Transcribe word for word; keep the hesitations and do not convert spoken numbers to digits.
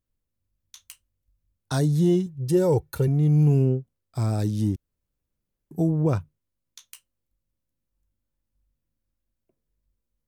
Ayé jẹ́ ọ̀kan nínú ààyè. Ó wà.